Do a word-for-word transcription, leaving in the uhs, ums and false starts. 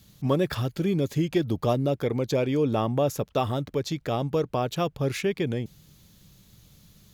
મને ખાતરી નથી કે દુકાનના કર્મચારીઓ લાંબા સપ્તાહાંત પછી કામ પર પાછા ફરશે કે નહીં.